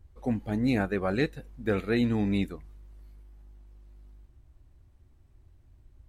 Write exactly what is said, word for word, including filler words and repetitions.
Compañía de Ballet del Reino Unido.